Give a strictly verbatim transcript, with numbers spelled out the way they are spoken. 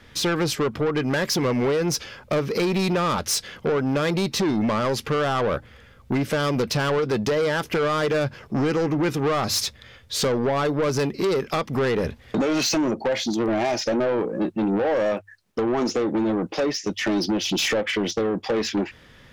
Service reported maximum winds of eighty knots or ninety-two miles per hour. We found the tower the day after Ida riddled with rust. So why wasn't it upgraded? Those are some of the questions we're going to ask. I know in, in Laura, the ones that when they replaced the transmission structures, they were replaced with